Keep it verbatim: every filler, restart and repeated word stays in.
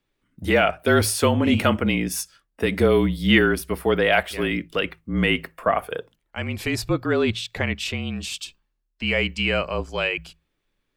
Yeah, there are so many companies that go years before they actually yeah. like make profit. I mean, Facebook really ch- kind of changed the idea of like